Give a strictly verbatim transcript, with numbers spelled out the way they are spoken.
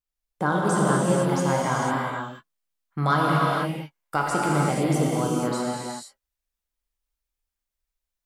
Talvisodan kenttäsairaala. Maija, kaksikymmentäviisi vuotias.